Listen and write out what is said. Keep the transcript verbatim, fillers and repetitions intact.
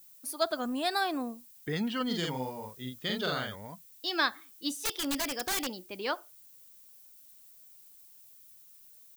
姿が見えないの。便所にでも行ってんじゃないの？今、一色緑がトイレに行ってるよ。